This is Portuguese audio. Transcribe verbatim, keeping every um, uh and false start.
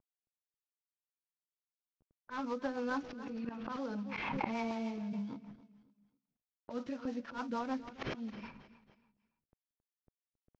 Ah, voltando no assunto que a gente tá falando. É... Outra coisa que eu adoro assistir